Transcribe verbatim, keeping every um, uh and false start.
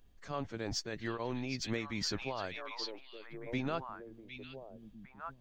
confidence that your own needs may be supplied. Be not